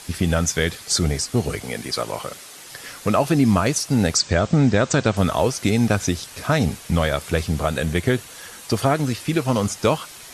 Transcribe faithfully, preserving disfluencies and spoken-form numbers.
die Finanzwelt zunächst beruhigen in dieser Woche. Und auch wenn die meisten Experten derzeit davon ausgehen, dass sich kein neuer Flächenbrand entwickelt, so fragen sich viele von uns doch,